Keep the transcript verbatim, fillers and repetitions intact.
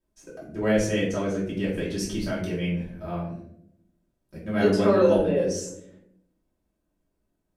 The way I say it, it's always like the gift that just keeps on giving. Um, like no matter It what your totally goal is. is.